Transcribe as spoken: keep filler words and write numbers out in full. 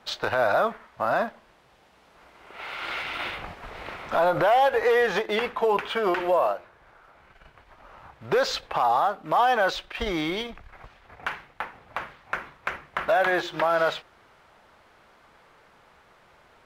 to have, right? And that is equal to what? This part minus P, that is minus